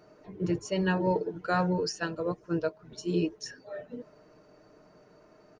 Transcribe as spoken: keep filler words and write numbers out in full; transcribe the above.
ndetse nabo ubwabo usanga bakunda kubyiyita.